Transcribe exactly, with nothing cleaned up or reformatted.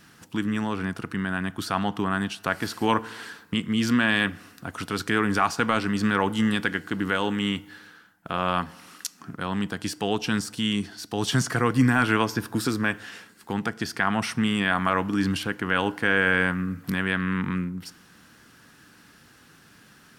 vplyvnilo, že netrpíme na nejakú samotu a na niečo také. Skôr my, my sme, akože teraz keď hovorím za seba, že my sme rodinne tak akoby veľmi uh, veľmi taký spoločenský, spoločenská rodina, že vlastne v kuse sme v kontakte s kamošmi a robili sme všetké veľké, neviem,